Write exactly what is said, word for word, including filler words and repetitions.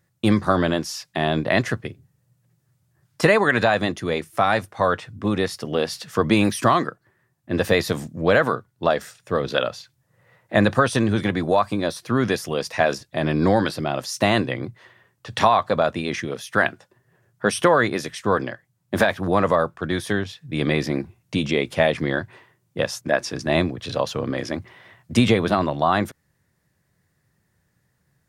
impermanence, and entropy. Today, we're going to dive into a five-part Buddhist list for being stronger in the face of whatever life throws at us. And the person who's going to be walking us through this list has an enormous amount of standing to talk about the issue of strength. Her story is extraordinary. In fact, one of our producers, the amazing D J Kashmir, yes, that's his name, which is also amazing. D J was on the line.